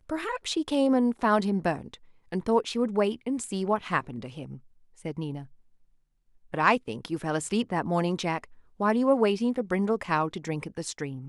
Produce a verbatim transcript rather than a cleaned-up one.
"Perhaps she came and found him burnt, and thought she would wait and see what happened to him," said Nina. "But I think you fell asleep that morning, Jack, while you were waiting for Brindle Cow to drink at the stream."